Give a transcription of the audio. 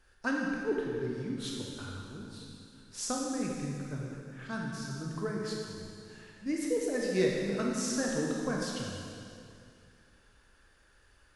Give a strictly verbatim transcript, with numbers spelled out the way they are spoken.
Undoubtedly useful animals. Some may think them handsome and graceful. This is as yet an unsettled question.